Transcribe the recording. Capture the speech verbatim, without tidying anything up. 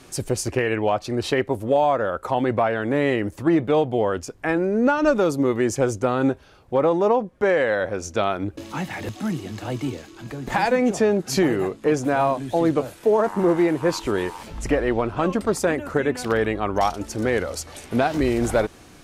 Sophisticated Watching The Shape of Water, Call Me By Your Name, Three Billboards, and none of those movies has done what A Little Bear has done. I've had a brilliant idea. I'm going to Paddington two is now only the fourth movie in history to get a one hundred percent critics rating on Rotten Tomatoes, and that means that